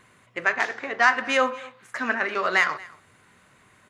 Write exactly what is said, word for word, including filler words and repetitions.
If I got to pay a doctor bill, it's coming out of your allowance.